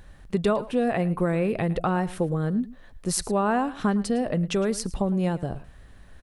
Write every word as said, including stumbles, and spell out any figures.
The Doctor and Grey and I for one, the Squire, Hunter and Joyce upon the other.